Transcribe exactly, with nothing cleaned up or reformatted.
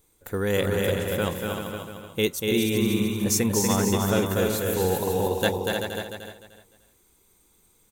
career in film. It's been a single-minded focus for a whole decade.